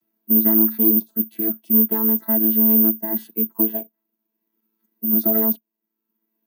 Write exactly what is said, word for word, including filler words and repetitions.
Nous allons créer une structure qui nous permettra de gérer nos tâches et projets. Vous aurez ensuite